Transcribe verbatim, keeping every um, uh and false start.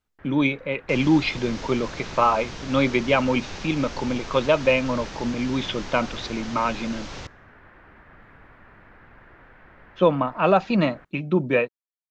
lui è, è lucido in quello che fa, e noi vediamo il film come le cose avvengono, come lui soltanto se le immagina. Insomma, alla fine il dubbio è